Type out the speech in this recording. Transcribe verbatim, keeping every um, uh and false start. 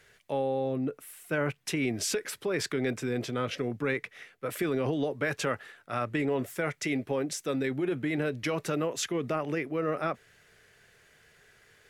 on thirteen. Sixth place going into the international break, but feeling a whole lot better, uh, being on thirteen points than they would have been had Jota not scored that late winner at